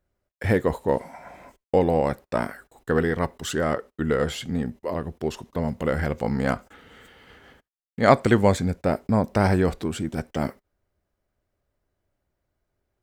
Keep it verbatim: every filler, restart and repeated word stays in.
heikohko olo, että kun käveli rappusia ylös, niin alkoi puuskuttamaan paljon helpommin. Ja, niin ajattelin vaan sinne, että no tämähän johtuu siitä, että